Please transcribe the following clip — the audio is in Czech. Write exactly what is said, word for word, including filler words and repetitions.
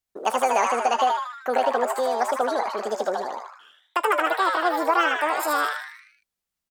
Já jsem se zvědavá, že to jaké konkrétní pomůcky vlastně používají, že ty děti používají. Tato matematika je právě výborná na to, že